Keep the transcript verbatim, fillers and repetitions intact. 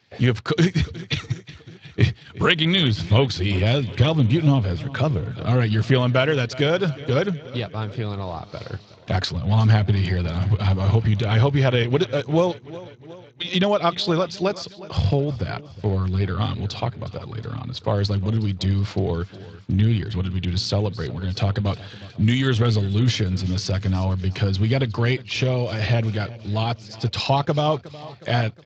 You have breaking news, folks. He has Calvin Butenhoff has recovered. All right, you're feeling better. That's good. Good. Yep, I'm feeling a lot better. Excellent. Well, I'm happy to hear that. I, I hope you. I hope you had a. What? Uh, well, you know what? Actually, let's let's hold that for later on. We'll talk about that later on. As far as like, what did we do for New Year's? What did we do to celebrate? We're going to talk about New Year's resolutions in the second hour because we got a great show ahead. We got lots to talk about at